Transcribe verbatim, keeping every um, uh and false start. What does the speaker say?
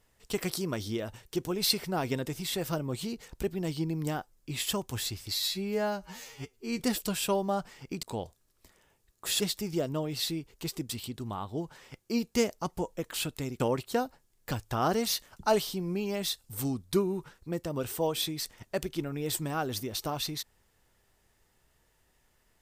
Και κακή μαγεία. Και πολύ συχνά για να τεθεί σε εφαρμογή πρέπει να γίνει μια ισόποση θυσία είτε στο σώμα είτε κο. Και στη διανόηση και στην ψυχή του μάγου, είτε από εξωτερικά όρκια, κατάρες, αλχημίες, βουντού, μεταμορφώσεις, επικοινωνίες με άλλες διαστάσεις.